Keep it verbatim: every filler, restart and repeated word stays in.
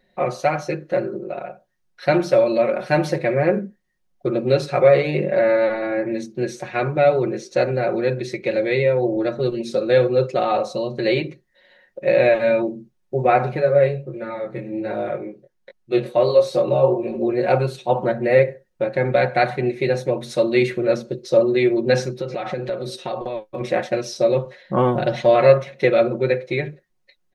اه الساعة ستة ل خمسة ولا خمسة كمان. كنا بنصحى بقى إيه، آه نس- نستحمى ونستنى ونلبس الجلابية وناخد المصلية ونطلع على صلاة العيد. آه وبعد كده بقى إيه كنا بن آه، بنخلص صلاة ون- ونقابل صحابنا هناك. فكان بقى أنت عارف إن في ناس ما بتصليش وناس بتصلي، والناس اللي بتطلع عشان تقابل صحابها مش عشان الصلاة. اه. الحوارات دي بتبقى موجودة كتير.